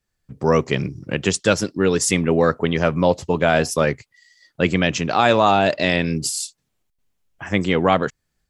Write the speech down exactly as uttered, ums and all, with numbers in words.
broken. It just doesn't really seem to work when you have multiple guys like, like you mentioned, Ilott, and I think, you know, Robert